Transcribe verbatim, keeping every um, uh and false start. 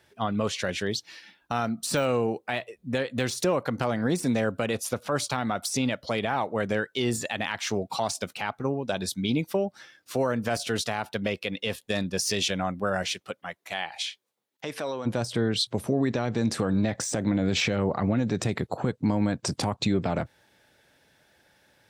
on most treasuries. Um, so I, there, there's still a compelling reason there, but it's the first time I've seen it played out where there is an actual cost of capital that is meaningful for investors to have to make an if-then decision on where I should put my cash. Hey, fellow investors, before we dive into our next segment of the show, I wanted to take a quick moment to talk to you about a